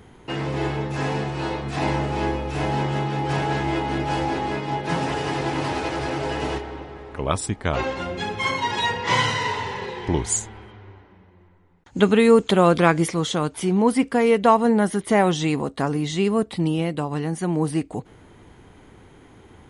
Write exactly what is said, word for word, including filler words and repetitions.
Klasika plus. Dobro jutro, dragi slušaoci. Muzika je dovoljna za ceo život, ali život nije dovoljan za muziku.